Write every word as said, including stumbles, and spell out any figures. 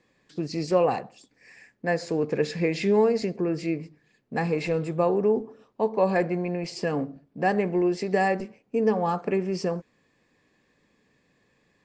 isolados. Nas outras regiões, inclusive na região de Bauru, ocorre a diminuição da nebulosidade e não há previsão